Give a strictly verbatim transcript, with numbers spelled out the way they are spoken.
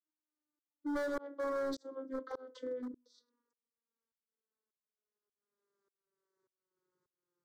May I borrow some of your cartridges?